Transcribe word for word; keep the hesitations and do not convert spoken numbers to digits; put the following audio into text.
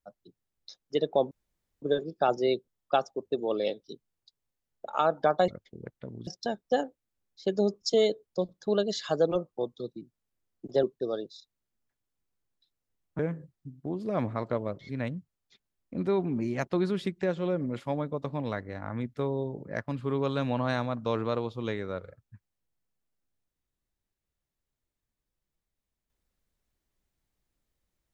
আর কি, যেটা কম্পিউটার কি কাজে কাজ করতে বলে আর কি। আর ডাটা খুব একটা বুঝি স্ট্রাকচার সেটা হচ্ছে তথ্যগুলোকে সাজানোর পদ্ধতি, যা উঠতে পারিস। এ, বুঝলাম হালকা বুঝি নাই, কিন্তু এত কিছু শিখতে আসলে সময় কতক্ষণ লাগে? আমি তো এখন শুরু করলে মনে হয় আমার দশ বারো বছর লেগে যাবে।